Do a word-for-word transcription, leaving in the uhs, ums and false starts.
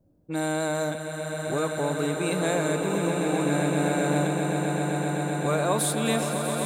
وقض بها ديوننا وأصلح